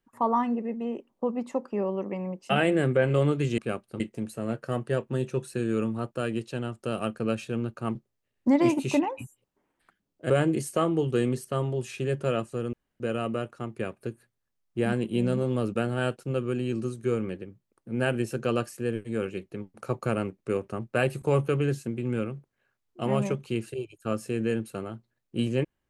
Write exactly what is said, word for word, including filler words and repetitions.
falan gibi bir hobi çok iyi olur benim için. Aynen ben de onu diyecek yaptım. Gittim sana. Kamp yapmayı çok seviyorum. Hatta geçen hafta arkadaşlarımla kamp Nereye üç kişi. gittiniz? Ben İstanbul'dayım. İstanbul Şile taraflarında beraber kamp yaptık. Yani Hmm. inanılmaz. Ben hayatımda böyle yıldız görmedim. Neredeyse galaksileri görecektim. Kapkaranlık bir ortam. Belki korkabilirsin bilmiyorum. Ama Evet. çok keyifliydi. Tavsiye ederim sana. İlgilenir